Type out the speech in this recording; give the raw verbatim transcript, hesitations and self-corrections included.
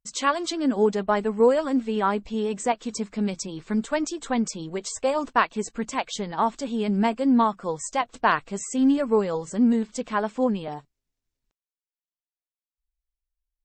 challenging an order by the Royal and V I P Executive Committee from twenty twenty which scaled back his protection after he and Meghan Markle stepped back as senior royals and moved to California.